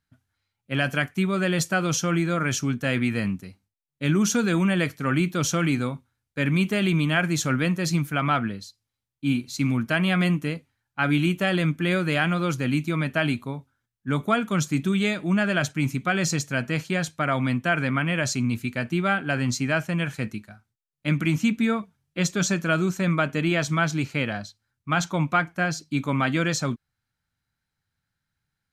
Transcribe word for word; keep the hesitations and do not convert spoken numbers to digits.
El atractivo del estado sólido resulta evidente. El uso de un electrolito sólido permite eliminar disolventes inflamables y, simultáneamente, habilita el empleo de ánodos de litio metálico, lo cual constituye una de las principales estrategias para aumentar de manera significativa la densidad energética. En principio, esto se traduce en baterías más ligeras, más compactas y con mayores autonomías.